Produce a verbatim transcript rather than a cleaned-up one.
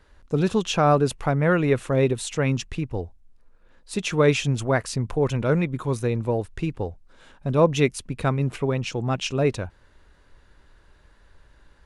The little child is primarily afraid of strange people. Situations wax important only because they involve people, and objects become influential much later.